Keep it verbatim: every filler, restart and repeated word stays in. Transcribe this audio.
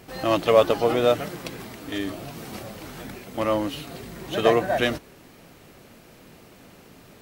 Nama treba ta pobjeda i moramo se dobro pripremiti.